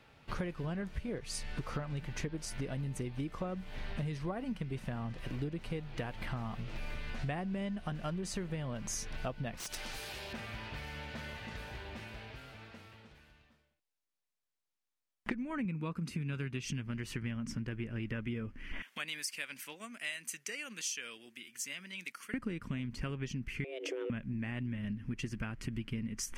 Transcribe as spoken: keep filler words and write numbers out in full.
Critic Leonard Pierce, who currently contributes to the Onion's A V Club, and whose writing can be found at ludikid dot com. Mad Men on Under Surveillance, up next. Good morning and welcome to another edition of Under Surveillance on W L E W. My name is Kevin Fulham, and today on the show we'll be examining the critically acclaimed television period drama Mad Men, which is about to begin its